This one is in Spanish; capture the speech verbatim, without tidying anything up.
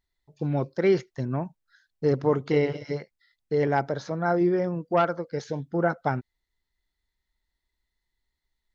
como triste, ¿no? Eh, porque eh, la persona vive en un cuarto que son puras pantallas